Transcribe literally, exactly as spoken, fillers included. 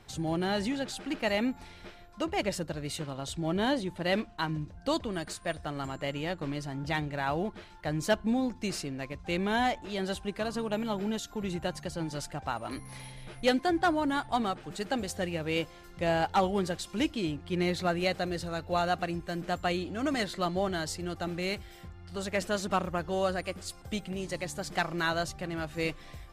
les mones i us explicarem d'on ve aquesta tradició de les mones i ho farem amb tot un expert en la matèria, com és en Jan Grau, que en sap moltíssim d'aquest tema i ens explicarà segurament algunes curiositats que se'ns escapaven. I amb tanta mona, home, potser també estaria bé que algú ens expliqui quina és la dieta més adequada per intentar pair no només la mona, sinó també totes aquestes barbacoes, aquests pícnics, aquestes carnades que anem a fer